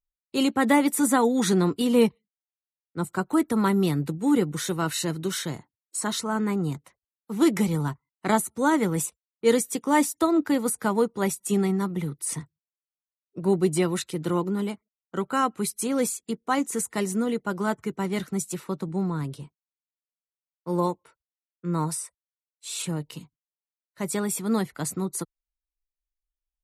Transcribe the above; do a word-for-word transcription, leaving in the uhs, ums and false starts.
Или подавится за ужином, или... Но в какой-то момент буря, бушевавшая в душе, сошла на нет, выгорела, расплавилась и растеклась тонкой восковой пластиной на блюдце. Губы девушки дрогнули, рука опустилась, и пальцы скользнули по гладкой поверхности фотобумаги. Лоб, нос, щеки. Хотелось вновь коснуться